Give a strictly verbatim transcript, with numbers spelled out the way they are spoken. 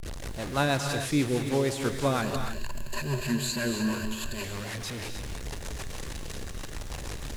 At last, a feeble voice replied, "Thank you so much, dear Reggie.